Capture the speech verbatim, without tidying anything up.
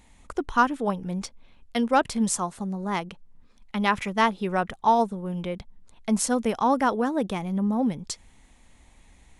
took the pot of ointment and rubbed himself on the leg, and after that he rubbed all the wounded, and so they all got well again in a moment.